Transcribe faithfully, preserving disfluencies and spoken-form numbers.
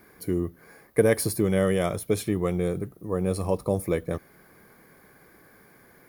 to get access to an area, especially when the, the when there's a hot conflict. And